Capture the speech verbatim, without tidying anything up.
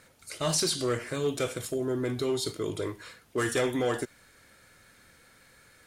Classes were held at the former Mendoza Building, where Young Morgan